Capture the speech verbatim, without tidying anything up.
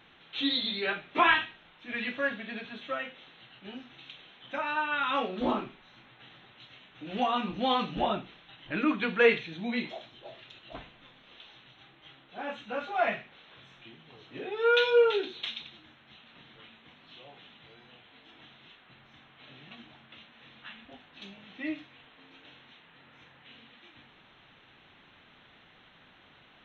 Key and bat. See the difference between the two strikes? Hmm? Down one. One, one, one. And look, the blade is moving. That's that's why. Yes. See?